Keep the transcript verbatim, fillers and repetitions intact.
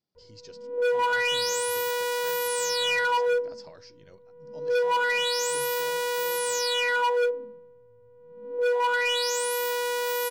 he's just... That's harsh, you know. On the